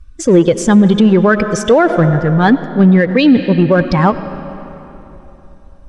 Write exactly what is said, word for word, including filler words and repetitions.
Easily get someone to do your work at the store for another month when your agreement will be worked out.